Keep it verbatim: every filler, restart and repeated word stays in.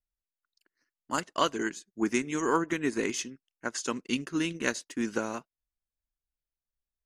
Might others within your organization have some inkling as to the